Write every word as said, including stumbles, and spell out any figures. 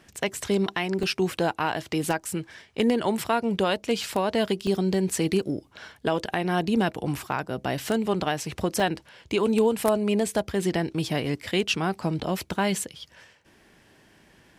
extrem eingestufte AfD Sachsen in den Umfragen deutlich vor der regierenden C D U. Laut einer D I M A P-Umfrage bei fünfunddreißig Prozent. Die Union von Ministerpräsident Michael Kretschmer kommt auf dreißig.